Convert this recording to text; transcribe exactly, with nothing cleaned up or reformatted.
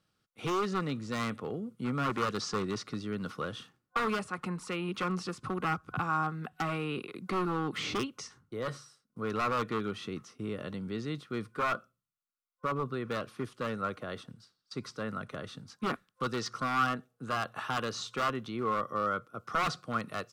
here's an example. You may be able to see this because you're in the flesh. Oh, yes, I can see. John's just pulled up um, a Google Sheet. Yes, we love our Google Sheets here at Envisage. We've got probably about fifteen locations, sixteen locations. Yeah. For this client that had a strategy or, or a, a price point at